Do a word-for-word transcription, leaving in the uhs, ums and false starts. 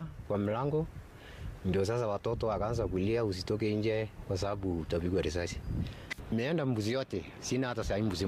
kwa mlango, ndio sasa watoto wakaanza kulia usitoke nje kwa sababu utapigwa risasi. Nimeenda mbuzi yote, sina hata saa mbuzi.